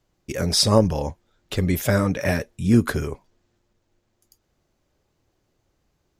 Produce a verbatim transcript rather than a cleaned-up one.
The ensemble can be found at Youku.